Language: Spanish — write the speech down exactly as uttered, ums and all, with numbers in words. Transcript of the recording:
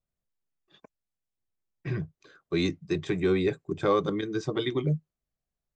Oye, de hecho yo había escuchado también de esa película,